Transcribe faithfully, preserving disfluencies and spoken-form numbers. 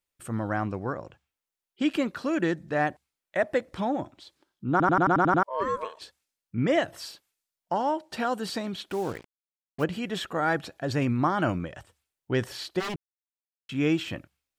from around the world. He concluded that epic poems, not, not, not, not, not movies, myths, all tell the same story, what he describes as a monomyth, with state initiation,